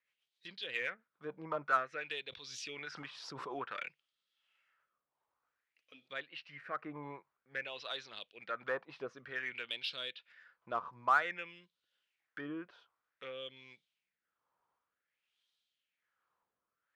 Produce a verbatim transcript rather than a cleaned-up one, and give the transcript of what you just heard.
hinterher wird niemand da sein, der in der Position ist, mich zu verurteilen. Und weil ich die fucking Männer aus Eisen habe. Und dann werde ich das Imperium der Menschheit nach meinem Bild ähm,